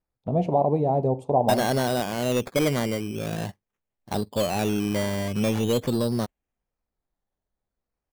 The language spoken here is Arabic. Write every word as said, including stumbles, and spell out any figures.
انا ماشي بعربيه عادي اهو بسرعه انا معقوله. انا انا, أنا بتكلم على ال على الق- على النافذات اللي هم